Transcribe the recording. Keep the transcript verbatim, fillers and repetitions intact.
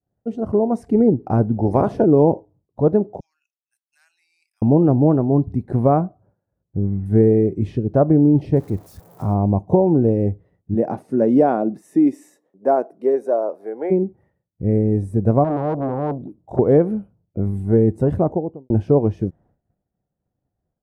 שאנחנו לא מסכימים. התגובה שלו, קודם כל, המון המון המון תקווה, והשרתה במין שקט. המקום לאפליה על בסיס דת, גזע ומין, זה דבר מאוד מאוד כואב, וצריך לעקור אותו מן השורש.